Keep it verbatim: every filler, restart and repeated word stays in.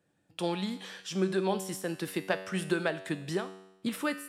Ton lit, je me demande si ça ne te fait pas plus de mal que de bien. Il faut être